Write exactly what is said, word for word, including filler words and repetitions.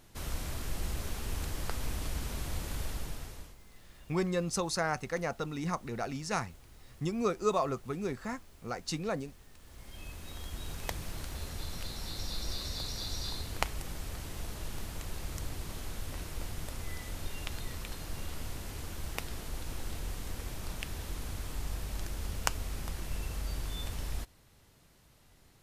Nguyên nhân sâu xa thì các nhà tâm lý học đều đã lý giải. Những người ưa bạo lực với người khác lại chính là những